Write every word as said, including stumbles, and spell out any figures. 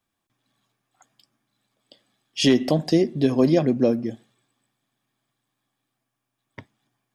J'ai tenté de relire le blog.